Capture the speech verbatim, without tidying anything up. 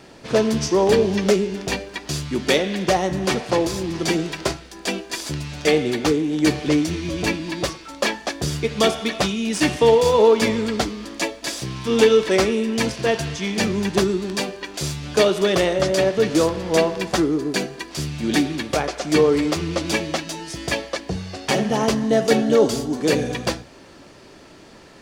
Control me, you bend and you fold me any way you please. It must be easy for you, the little things that you do, 'cause whenever you're through, you leave at your ease. And I never know, girl,